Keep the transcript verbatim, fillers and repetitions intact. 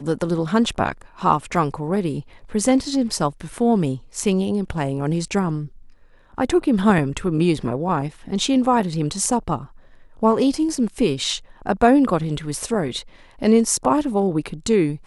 that the little hunchback, half drunk already, presented himself before me, singing and playing on his drum. I took him home to amuse my wife, and she invited him to supper. While eating some fish, a bone got into his throat, and in spite of all we could do,